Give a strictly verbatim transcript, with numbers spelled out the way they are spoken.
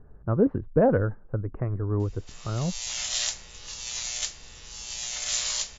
"Now this is better," said the Kangaroo with a smile.